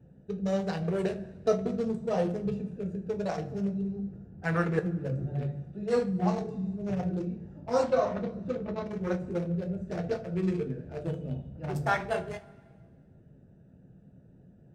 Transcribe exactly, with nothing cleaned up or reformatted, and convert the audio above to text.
तो तुम्हारा पास एंड्रॉइड है तब भी तुम उसको आईफोन पे शिफ्ट कर सकते हो, अगर आईफोन है तो एंड्रॉइड पे भी जा सकते हो। तो ये बहुत अच्छी चीज मुझे यहाँ पे लगी। और क्या मतलब सबसे पता है प्रोडक्ट्स के बारे में, क्या क्या अवेलेबल है एज ऑफ नाउ। स्टार्ट करते हैं।